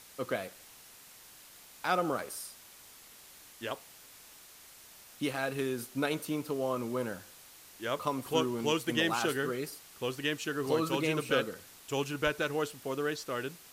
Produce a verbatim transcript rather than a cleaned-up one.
Okay. Adam Rice. Yep. He had his nineteen to one winner. Yep. Come Clo- through in, close the in game, the last Sugar. Race. Close the game, Sugar. Who I told you to bet. Sugar. Told you to bet that horse before the race started.